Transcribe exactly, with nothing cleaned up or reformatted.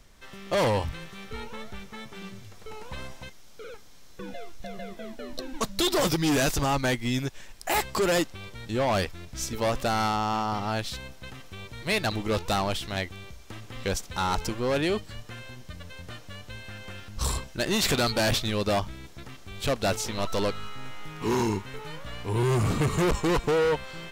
Oh! Tudod mi lett már megint? Ekkora egy... Jaj! Szivatás! Miért nem ugrottál most meg? Ezt átugorjuk. Ne, nincs kedvem beesni oda. Csapdát szimatolok.